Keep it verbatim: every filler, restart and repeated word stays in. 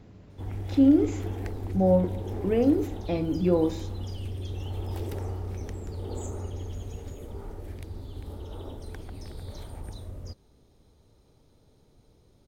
kings, more rings, and yachts.